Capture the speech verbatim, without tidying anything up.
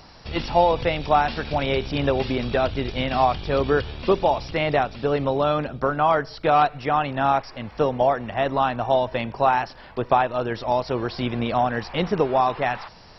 It's Hall of Fame class for twenty eighteen that will be inducted in October. Football standouts Billy Malone, Bernard Scott, Johnny Knox, and Phil Martin headline the Hall of Fame class, with five others also receiving the honors into the Wildcats.